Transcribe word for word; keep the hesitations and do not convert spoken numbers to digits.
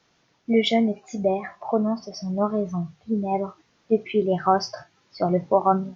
Le jeune Tibère prononce son oraison funèbre depuis les rostres sur le forum.